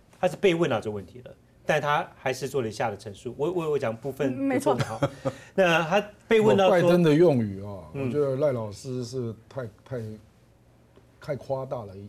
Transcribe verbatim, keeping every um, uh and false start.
他是被问到这个问题了，但他还是做了以下的陈述。我我我讲部分没错的哈。那他被问到拜登的用语啊，我觉得赖老师是太太太夸大了一